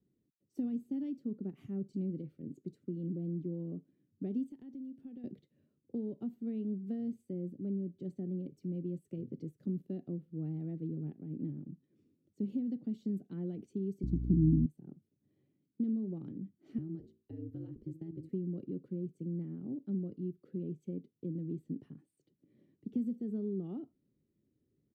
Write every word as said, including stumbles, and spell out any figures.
So I said I'd talk about how to know the difference between when you're ready to add a new product or offering versus when you're just adding it to maybe escape the discomfort of wherever you're at right now. So here are the questions I like to use to check in on myself. Number one, how much overlap is there between what you're creating now and what you've created in the recent past? Because if there's a lot,